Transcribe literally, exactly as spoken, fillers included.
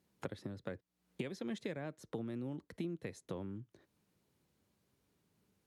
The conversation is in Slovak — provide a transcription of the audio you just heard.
Strašne rozprávať. Ja by som ešte rád spomenul k tým testom.